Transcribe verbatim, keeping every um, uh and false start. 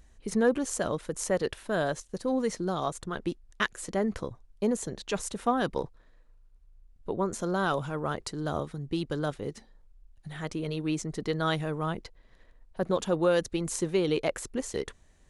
His nobler self had said at first that all this last might be accidental, innocent, justifiable. But once allow her right to love and be beloved, and had he any reason to deny her right? Had not her words been severely explicit?